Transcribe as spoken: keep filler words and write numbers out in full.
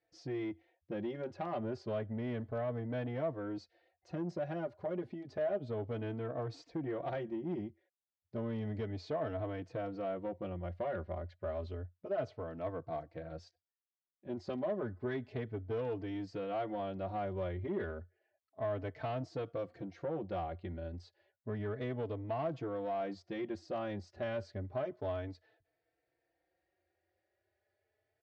see that Eva Thomas, like me and probably many others, tends to have quite a few tabs open in their RStudio I D E. Don't even get me started on how many tabs I have open on my Firefox browser, but that's for another podcast. And some other great capabilities that I wanted to highlight here are the concept of control documents, where you're able to modularize data science tasks and pipelines